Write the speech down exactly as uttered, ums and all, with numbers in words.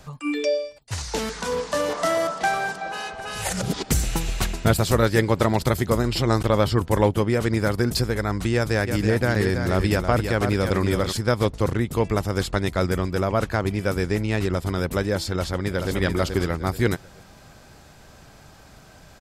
A estas horas ya encontramos tráfico denso en la entrada sur por la autovía, avenidas de Elche, de Gran Vía, de Aguilera, en la vía Parque, avenida de la Universidad, Doctor Rico, Plaza de España y Calderón de la Barca, avenida de Denia y en la zona de playas en las avenidas de Miriam Blasco y de las Naciones.